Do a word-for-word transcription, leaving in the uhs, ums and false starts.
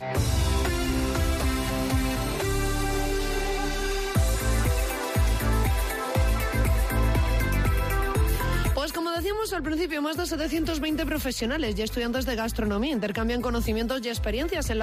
Pues como decíamos al principio, más de setecientos veinte profesionales y estudiantes de gastronomía intercambian conocimientos y experiencias en la